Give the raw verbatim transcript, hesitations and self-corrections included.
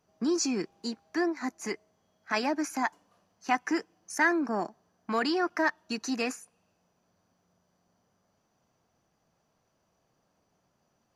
にじゅういっぷん発はやぶさひゃくさんごう盛岡行きです。